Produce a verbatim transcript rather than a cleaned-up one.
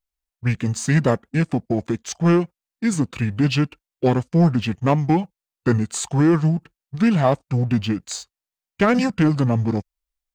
We can say that if a perfect square is a three-digit or a four-digit number, then its square root will have two digits. Can you tell the number of